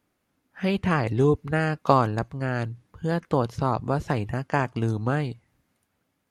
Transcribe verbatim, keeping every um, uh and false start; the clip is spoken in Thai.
ให้ถ่ายรูปหน้าก่อนรับงาน เพื่อตรวจสอบว่าใส่หน้ากากหรือไม่